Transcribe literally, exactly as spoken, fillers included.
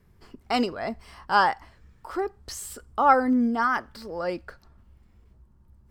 Anyway, uh, crypts are not, like,